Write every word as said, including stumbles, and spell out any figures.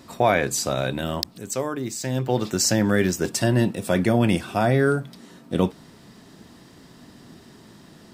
quiet side. Now, it's already sampled at the same rate as the Tenant. If I go any higher, it'll